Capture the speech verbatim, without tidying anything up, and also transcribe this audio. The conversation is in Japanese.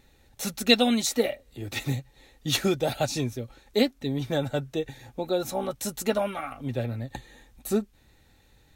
つっつけ丼にして言うてね言うたらしいんですよ。えってみんななって、僕はそんなつっつけ丼なみたいなね、つ